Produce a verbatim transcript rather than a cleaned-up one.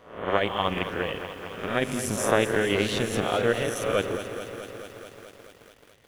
right on the grid. There might be some slight variations in other hits, but